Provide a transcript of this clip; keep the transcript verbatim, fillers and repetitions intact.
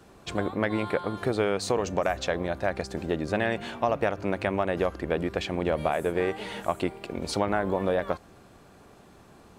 És meg, meg ilyen közö, szoros barátság miatt elkezdtünk így együtt zenélni. Alapjáraton nekem van egy aktív együttesem, ugye a By The Way, akik szóval gondolják a